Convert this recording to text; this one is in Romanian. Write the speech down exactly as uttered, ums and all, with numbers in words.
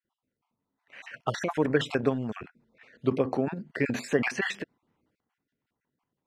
Așa vorbește Domnul. După cum, când se găsește